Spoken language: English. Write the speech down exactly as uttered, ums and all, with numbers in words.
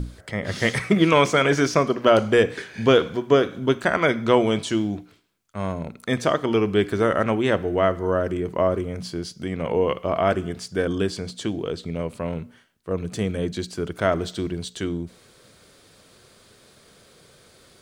I can't, I can't, you know what I'm saying? It's just something about that. But, but, but, but kind of go into, um, and talk a little bit, because I, I know we have a wide variety of audiences, you know, or an audience that listens to us, you know, from, from the teenagers to the college students to,